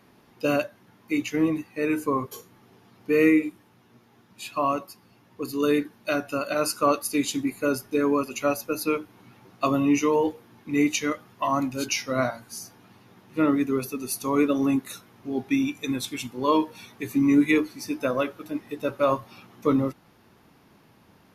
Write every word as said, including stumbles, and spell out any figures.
that a train headed for Bagshot was delayed at the Ascot station because there was a trespasser of unusual nature on the tracks. If you're going to read the rest of the story, the link will be in the description below. If you're new here, please hit that like button, hit that bell for notifications.